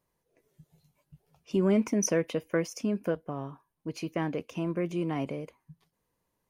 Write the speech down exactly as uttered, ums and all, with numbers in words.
He went in search of first-team football, which he found at Cambridge United.